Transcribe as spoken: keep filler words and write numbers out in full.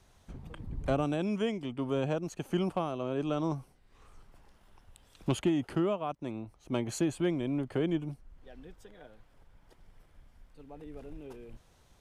Er der en anden vinkel, du vil have, den skal filme fra, eller et eller andet? Måske i køreretningen, så man kan se svingene, inden vi kører ind i dem? Jamen det tænker jeg. Så er det bare lige, hvordan... Øh